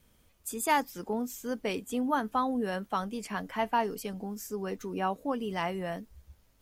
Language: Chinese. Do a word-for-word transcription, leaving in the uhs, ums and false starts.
旗下子公司北京万方园房地产开发有限公司为主要获利来源。